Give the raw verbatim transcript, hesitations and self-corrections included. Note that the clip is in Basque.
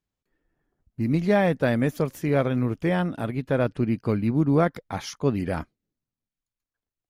Bi mila eta hemezortzigarren urtean argitaraturiko liburuak asko dira.